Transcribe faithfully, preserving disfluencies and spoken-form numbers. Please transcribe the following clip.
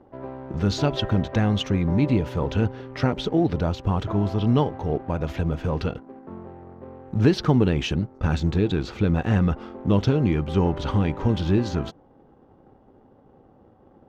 The subsequent downstream media filter traps all the dust particles that are not caught by the Flimmer filter. This combination, patented as Flimmer M, not only absorbs high quantities of